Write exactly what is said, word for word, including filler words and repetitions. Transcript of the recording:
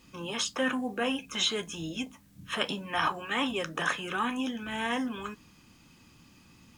يشتروا بيت جديد فإنهما يدخران المال من